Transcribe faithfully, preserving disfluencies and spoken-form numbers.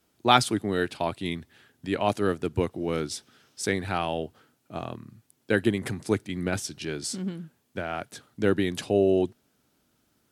last week when we were talking, the author of the book was saying how um, they're getting conflicting messages, mm-hmm. that they're being told